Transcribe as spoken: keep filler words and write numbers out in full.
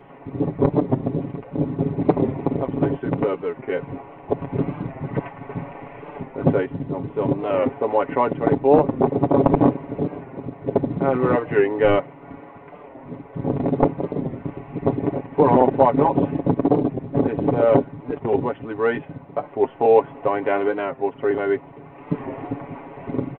Absolutely superb there, Kip. Let's say, obviously on uh, some white Trident twenty-four. And we're averaging uh, four and a half, five knots. This, uh, this northwesterly breeze, about force four, it's dying down a bit now, force three maybe.